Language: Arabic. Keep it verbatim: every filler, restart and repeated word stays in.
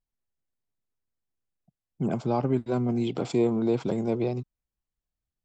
لا، في العربي لا، ماليش بقى في اللي هي في الأجنبي يعني.